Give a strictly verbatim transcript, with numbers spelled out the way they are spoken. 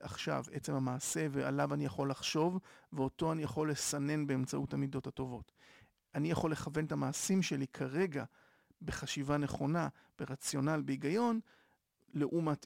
עכשיו, עצם המעשה ועליו אני יכול לחשוב, ואותו אני יכול לסנן באמצעות המידות הטובות. אני יכול לכוון את המעשים שלי כרגע בחשיבה נכונה, ברציונל, בהיגיון, לעומת